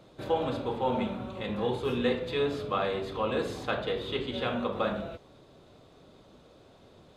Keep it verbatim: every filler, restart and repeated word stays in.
Performers performing and also lectures by scholars such as Sheikh Hisham Kabbani.